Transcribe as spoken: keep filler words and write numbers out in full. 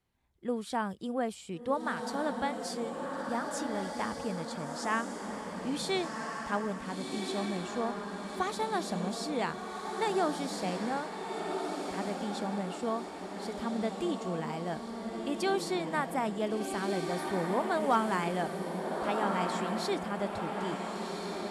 路上因为许多马车的奔驰，扬起了一大片的尘沙。于是他问他的弟兄们说：“发生了什么事啊？那又是谁呢？”他的弟兄们说：“是他们的地主来了，也就是那在耶路撒冷的所罗门王来了，他要来巡视他的土地。”